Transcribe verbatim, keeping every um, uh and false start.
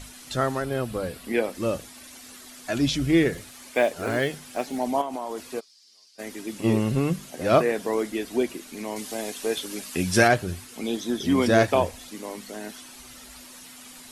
term right now, but yeah, look, at least you here. Fact, all right? That's what my mom always tells me, you know what I'm saying? Because it gets, mm-hmm. like yep. I said, bro, it gets wicked, you know what I'm saying? Especially exactly when it's just you exactly. and your thoughts, you know what I'm saying?